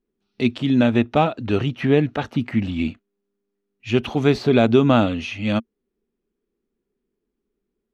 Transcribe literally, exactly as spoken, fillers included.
et qu'il n'avait pas de rituel particulier. Je trouvais cela dommage et un